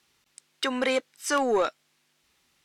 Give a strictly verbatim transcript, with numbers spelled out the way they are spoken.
จุมเรียบจั่ว